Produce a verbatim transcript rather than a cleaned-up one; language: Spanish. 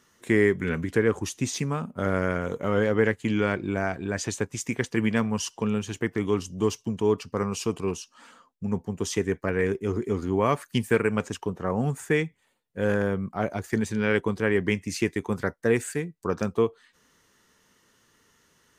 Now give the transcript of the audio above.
que la victoria justísima. Uh, a, ver, a ver aquí la, la, las estadísticas. Terminamos con los expected goals dos punto ocho para nosotros, uno punto siete para el, el, el Ruaf, quince remates contra once, um, acciones en el área contraria veintisiete contra trece, por lo tanto